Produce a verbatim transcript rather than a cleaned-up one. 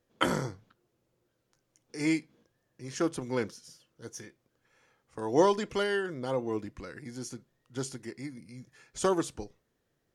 he he showed some glimpses. That's it. For a worldly player, not a worldly player. He's just a just a he, he serviceable.